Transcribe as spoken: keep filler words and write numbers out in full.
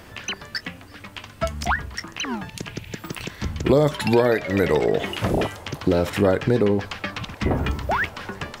Left, right, middle. Left, right, middle.